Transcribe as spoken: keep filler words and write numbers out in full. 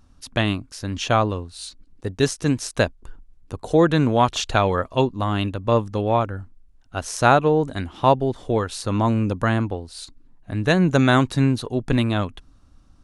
its banks and shallows, the distant steppe, the cordon watchtower outlined above the water, a saddled and hobbled horse among the brambles, and then the mountains opening out